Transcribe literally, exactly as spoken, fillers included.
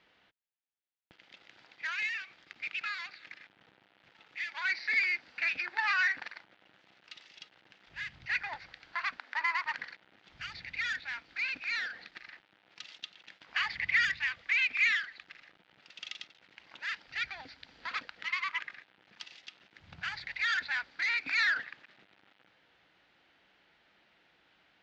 Here I am, Mickey Mouse. M I C K E Y. That tickles. Musketeers have big ears. Musketeers have big ears. That tickles. Musketeers have big ears.